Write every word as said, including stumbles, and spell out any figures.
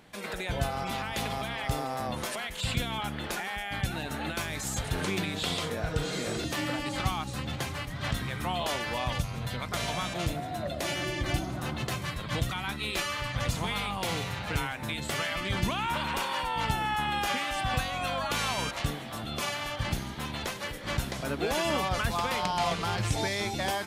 Terlihat behind the back, back shot, and a nice finish. Yeah, yeah. Berarti Ross, pick and roll, wow. Jonathan Omagung terbuka lagi, nice swing, wow. Dan Disraeli run. He's playing around. Pada oh, nice swing, wow, nice swing and